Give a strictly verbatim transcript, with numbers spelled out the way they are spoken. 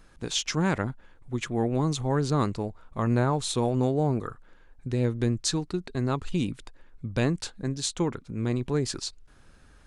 The strata, which were once horizontal, are now so no longer. They have been tilted and upheaved, bent and distorted in many places.